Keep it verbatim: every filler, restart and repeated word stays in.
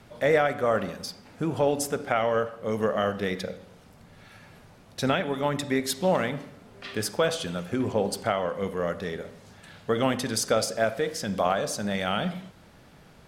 A I guardians. Who holds the power over our data? Tonight we're going to be exploring this question of who holds power over our data. We're going to discuss ethics and bias in A I.